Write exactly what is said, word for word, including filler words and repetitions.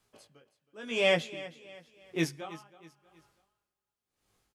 Let me ask you, is God, is